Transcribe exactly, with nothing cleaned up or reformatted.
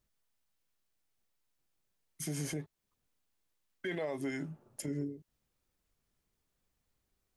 Sí, sí, sí. Sí, no, sí, sí, sí.